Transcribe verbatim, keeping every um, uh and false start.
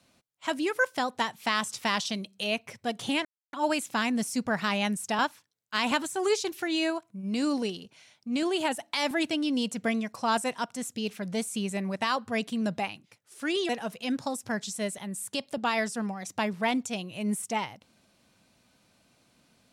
Have you ever felt that fast fashion ick, but can't always find the super high-end stuff? I have a solution for you, Nuuly. Nuuly has everything you need to bring your closet up to speed for this season without breaking the bank. Free of impulse purchases and skip the buyer's remorse by renting instead.